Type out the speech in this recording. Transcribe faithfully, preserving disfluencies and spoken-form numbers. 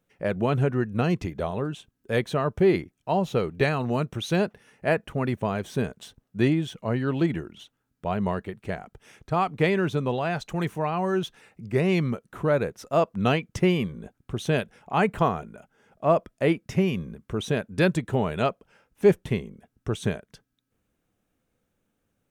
at one hundred ninety dollars. X R P also down one percent at twenty-five cents. These are your leaders by market cap. Top gainers in the last twenty-four hours, Game Credits up nineteen percent. Icon up eighteen percent. Dentacoin up fifteen percent.